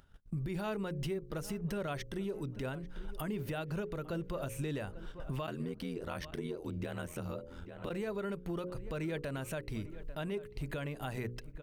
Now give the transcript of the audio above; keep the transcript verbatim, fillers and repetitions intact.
बिहारमध्ये प्रसिद्ध राष्ट्रीय उद्यान आणि व्याघ्र प्रकल्प असलेल्या वाल्मिकी राष्ट्रीय उद्यानासह पर्यावरणपूरक पर्यटनासाठी अनेक ठिकाणे आहेत.